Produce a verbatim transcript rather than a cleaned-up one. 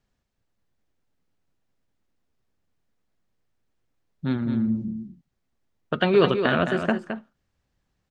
हम्म। पतंग भी हो सकता है ना वैसे इसका।